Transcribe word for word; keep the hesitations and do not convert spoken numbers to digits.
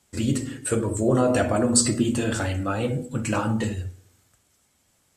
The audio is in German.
Gebiet für Bewohner der Ballungsgebiete Rhein-Main und Lahn-Dill.